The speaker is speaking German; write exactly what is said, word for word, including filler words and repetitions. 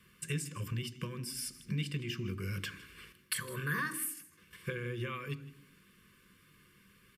Ist auch nicht bei uns, nicht in die Schule gehört. Thomas? Äh, ja, ich...